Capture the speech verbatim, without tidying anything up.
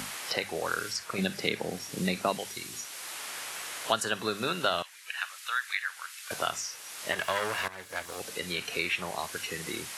take orders, clean up tables, and make bubble teas. Once in a blue moon, though, we would have a third waiter working with us, and O has reveled in the occasional opportunity